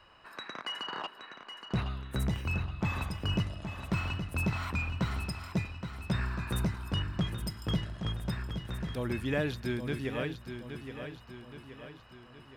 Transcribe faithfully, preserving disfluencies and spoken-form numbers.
Dans le village de Neuvilleraye,